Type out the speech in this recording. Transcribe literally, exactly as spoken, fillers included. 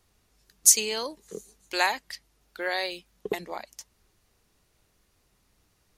Teal, black, grey and white.